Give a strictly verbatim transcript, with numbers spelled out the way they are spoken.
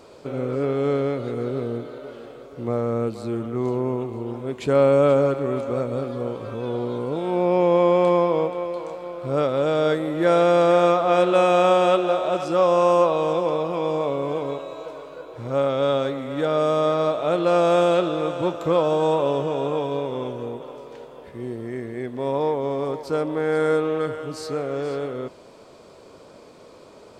مظلوم کربلا هيا على العزاء هيا على البكاء في ماتم الحسين